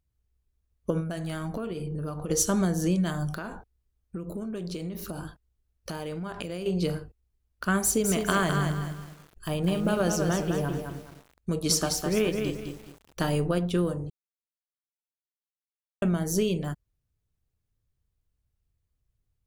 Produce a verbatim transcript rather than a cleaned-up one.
Omu banyankore nibakoresa amaziina nka Rukundo Jennifer, Ntaremwa Elijah, Kansiime Anne, Ainembabazi Mariam, Mugisha Fred, Ntahibwa John. Amaziina